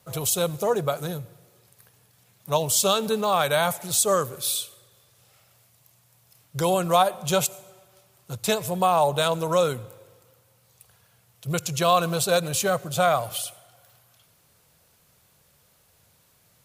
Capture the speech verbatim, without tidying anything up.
until seven thirty back then. And on Sunday night after the service, going right just a tenth of a mile down the road to Mister John and Miss Edna Shepherd's house,